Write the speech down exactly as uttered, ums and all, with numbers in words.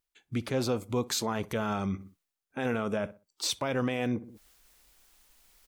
because of books like, um, I don't know, that Spider-Man